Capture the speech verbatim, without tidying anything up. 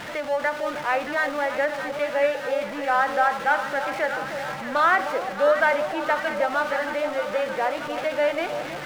ਤੇ Vodafone idea ਨੂੰ adjust ਕੀਤੇ ਗਏ ਏ ਜੀ ਆਰ ਦਾ ਦਸ प्रतिशत ਮਾਰਚ दो हज़ार इक्कीस ਤੱਕ ਜਮ੍ਹਾਂ ਕਰਨ ਦੇ ਨਿਰਦੇਸ਼ ਜਾਰੀ ਕੀਤੇ ਗਏ ਨੇ।